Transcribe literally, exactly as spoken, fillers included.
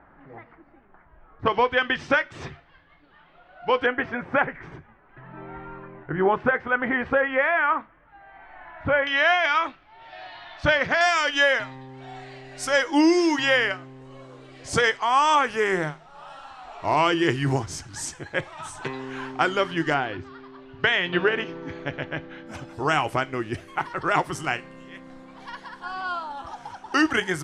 So vote the ambition sex. Vote the ambition sex. If you want sex, let me hear you say yeah. Say yeah. Say hell yeah. Say ooh yeah. Say oh yeah. Oh yeah, you want some sex. I love you guys. Ben, you ready? Ralph, I know you. Ralph is like, yeah. Übrigens,